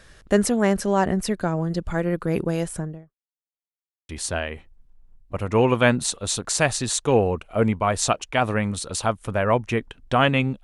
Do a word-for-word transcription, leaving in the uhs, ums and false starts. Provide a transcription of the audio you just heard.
Then Sir Launcelot and Sir Gawain departed a great way asunder. Ye say, but at all events a success is scored only by such gatherings as have for their object dining